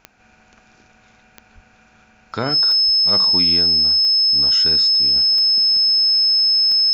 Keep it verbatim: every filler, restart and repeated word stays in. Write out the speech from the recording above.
как охуенно нашествие